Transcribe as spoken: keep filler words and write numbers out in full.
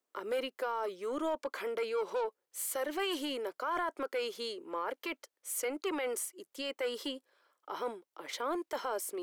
अमेरिका-यूरोप्-खण्डयोः सर्वैः नकारात्मकैः market sentiments इत्येतैः अहम् अशान्तः अस्मि।